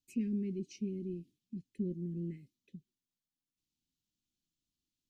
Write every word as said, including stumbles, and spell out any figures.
Fiamme di ceri attorno al letto.